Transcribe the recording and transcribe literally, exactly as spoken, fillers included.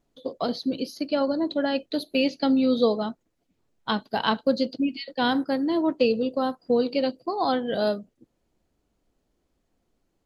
तो उसमें इससे क्या होगा ना, थोड़ा एक तो स्पेस कम यूज होगा आपका। आपको जितनी देर काम करना है वो टेबल को आप खोल के रखो और